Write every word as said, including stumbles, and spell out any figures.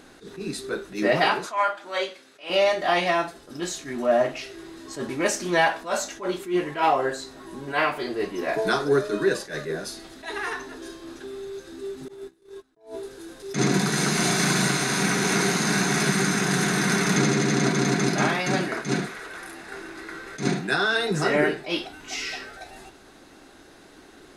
piece, but do you so I have car plate and I have a mystery wedge, so I'd be risking that plus twenty-three hundred dollars. And I don't think I'm going to do that. Not worth the risk, I guess. nine hundred. nine hundred. Is there an H?